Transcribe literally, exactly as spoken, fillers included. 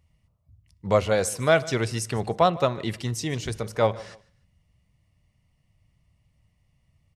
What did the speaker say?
бажає смерті російським окупантам, і в кінці він щось там сказав: